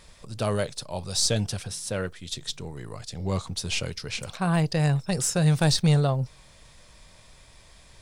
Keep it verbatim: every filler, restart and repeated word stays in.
the director of the Centre for Therapeutic Story Writing. Welcome to the show, Tricia. Hi, Dale. Thanks for inviting me along.